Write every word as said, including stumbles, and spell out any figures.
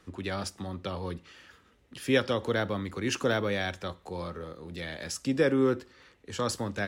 Ugye azt mondta, hogy fiatal korában, amikor iskolába járt, akkor ugye ez kiderült, és azt mondták